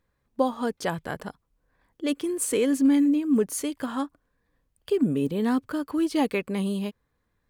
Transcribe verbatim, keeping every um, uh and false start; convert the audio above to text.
بہت چاہتا تھا لیکن سیلز مین نے مجھ سے کہا کہ میرے ناپ کا کوئی جیکٹ نہیں ہے۔